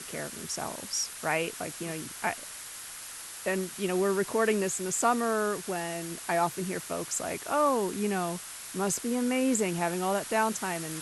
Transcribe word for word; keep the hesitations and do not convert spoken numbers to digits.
take care of themselves, right? Like, you know, I, and, you know, we're recording this in the summer when I often hear folks like, oh, you know, must be amazing having all that downtime and